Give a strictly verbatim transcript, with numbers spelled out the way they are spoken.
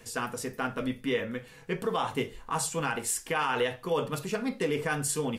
sessanta settanta bpm e provate a suonare scale, accordi, ma specialmente le canzoni